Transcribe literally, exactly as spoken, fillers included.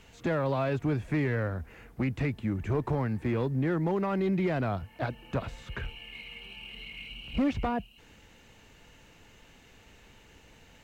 Sterilized with fear, we take you to a cornfield near Monon, Indiana at dusk. Here, Spot.